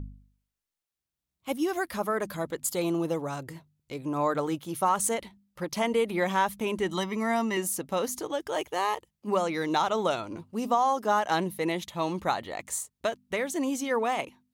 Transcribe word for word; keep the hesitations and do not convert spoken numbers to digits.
Have you ever covered a carpet stain with a rug? Ignored a leaky faucet? Pretended your half-painted living room is supposed to look like that? Well, you're not alone. We've all got unfinished home projects. But there's an easier way.